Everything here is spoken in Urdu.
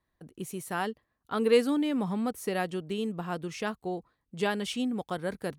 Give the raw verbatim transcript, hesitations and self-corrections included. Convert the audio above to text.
اسی سال انگریزوں نے محمد سراج الدین بہادر شاہ کو جانشین مقرر کر